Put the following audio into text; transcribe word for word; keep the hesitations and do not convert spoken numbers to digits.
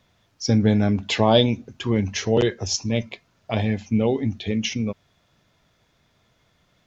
Then when I'm trying to enjoy a snack, I have no intention of